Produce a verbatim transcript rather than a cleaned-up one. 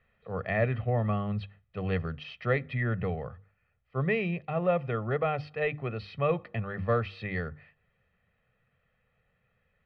or added hormones delivered straight to your door. For me, I love their ribeye steak with a smoke and reverse sear.